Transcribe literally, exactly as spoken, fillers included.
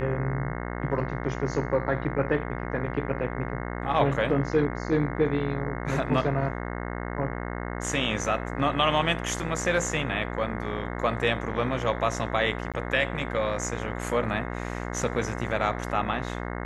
E pronto, e depois passou para, para a equipa técnica e está na equipa técnica. Ah, mas, ok. Portanto, sei, sei um bocadinho como é que funciona. Sim, exato. No, normalmente costuma ser assim, né? Quando, quando têm problemas, ou passam para a equipa técnica, ou seja o que for, né? Se a coisa estiver a apertar mais.